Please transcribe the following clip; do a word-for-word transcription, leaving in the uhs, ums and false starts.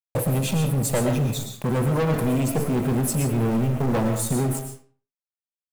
Definition of intelligence, but everyone agrees that the ability of learning belongs to it.